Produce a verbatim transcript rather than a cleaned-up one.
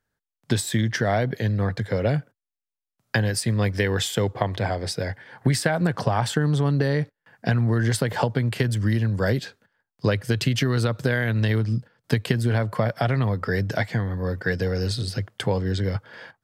the Sioux tribe in North Dakota. And it seemed like they were so pumped to have us there. We sat in the classrooms one day and we're just like helping kids read and write. Like the teacher was up there and they would, the kids would have quite, I don't know what grade, I can't remember what grade they were. This was like twelve years ago.